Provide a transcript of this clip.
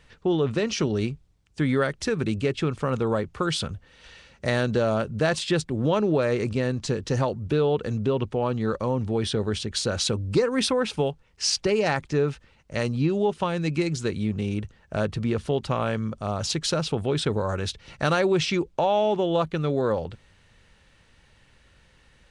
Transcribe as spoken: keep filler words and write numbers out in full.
who will eventually, through your activity, get you in front of the right person. And uh, that's just one way, again, to, to help build and build upon your own voiceover success. So get resourceful, stay active, and you will find the gigs that you need uh, to be a full-time, uh, successful voiceover artist. And I wish you all the luck in the world.